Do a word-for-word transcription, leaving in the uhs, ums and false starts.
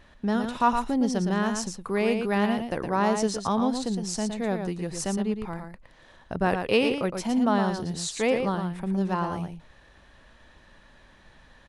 Mount Hoffman is a mass of gray granite that rises almost in the center of the Yosemite Park, about eight or ten miles in a straight line from the valley.